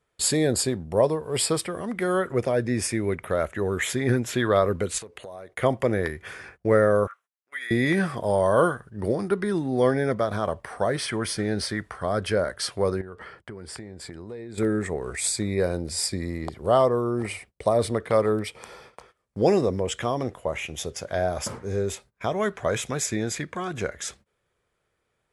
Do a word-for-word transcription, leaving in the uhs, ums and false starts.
C N C brother or sister. I'm Garrett with I D C Woodcraft, your C N C router bit supply company, where we are going to be learning about how to price your C N C projects, whether you're doing C N C lasers or C N C routers, plasma cutters. One of the most common questions that's asked is, how do I price my C N C projects?